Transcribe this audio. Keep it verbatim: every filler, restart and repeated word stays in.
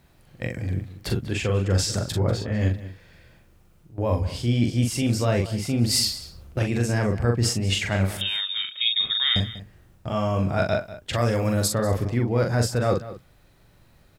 and to, the show addresses that to us. And whoa, he he seems like he seems like he doesn't have a purpose, and he's trying to. Um, I, I, Charlie, I want to start off with you. What has stood out